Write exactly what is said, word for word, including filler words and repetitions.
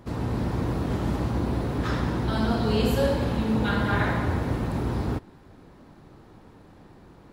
Ana Luísa e o Matar.